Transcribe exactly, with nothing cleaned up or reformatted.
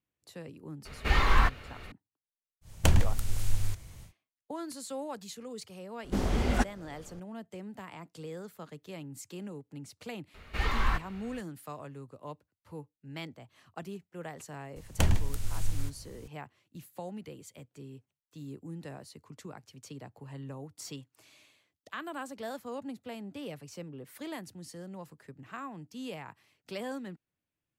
tør i Odense Zoo. Odense Zoo og de zoologiske haver i hele landet er altså nogle af dem, der er glade for regeringens genåbningsplan, fordi de har muligheden for at lukke op på mandag. Og det blev der altså fortalt på et pressemøde her i formiddags, at de udendørs kulturaktiviteter kunne have lov til. Andre, der er så glade for åbningsplanen, det er for eksempel Frilandsmuseet nord for København. De er glade, men